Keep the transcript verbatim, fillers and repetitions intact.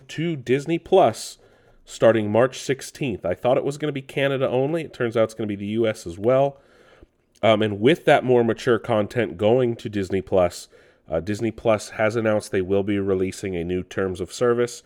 to Disney Plus starting March sixteenth. I thought it was going to be Canada only. It turns out it's going to be the U S as well. Um, and with that more mature content going to Disney Plus, uh, Disney Plus has announced they will be releasing a new terms of service